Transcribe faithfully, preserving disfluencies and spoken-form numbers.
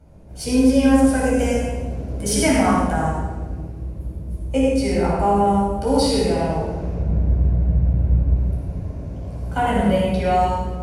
新人を捧げて弟子でもあった越中赤尾の道州であろう。彼の伝記は